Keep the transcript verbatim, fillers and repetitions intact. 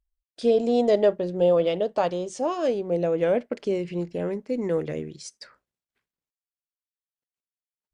Qué lindo, no, pues me voy a anotar eso y me la voy a ver porque definitivamente no la he visto.